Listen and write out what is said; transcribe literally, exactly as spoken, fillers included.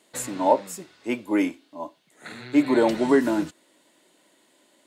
Sinopse, Rei Gray. Ó. Rei Gray é um governante